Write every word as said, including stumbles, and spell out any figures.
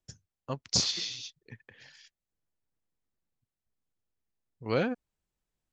Un petit. Ouais.